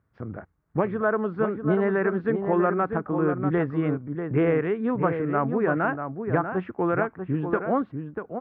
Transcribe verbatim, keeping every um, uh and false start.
Bacılarımızın, ninelerimizin kollarına takılı bileziğin değeri yılbaşından bu yana yaklaşık olarak yüzde on